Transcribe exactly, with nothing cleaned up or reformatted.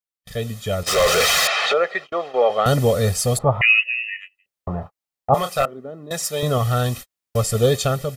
خیلی جذابه، چرا که جو واقعا با احساس و اما تقریبا نصف این آهنگ با صدای چند تا